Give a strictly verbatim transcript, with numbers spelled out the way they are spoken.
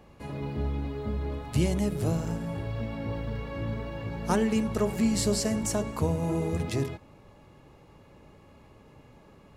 Viene e va, all'improvviso senza accorgerti.